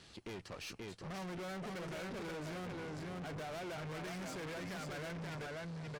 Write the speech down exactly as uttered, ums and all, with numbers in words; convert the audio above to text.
ارتاش شد. من امیدوارم که بالاخره تلویزیون حداقل در مورد این سریال که عملاً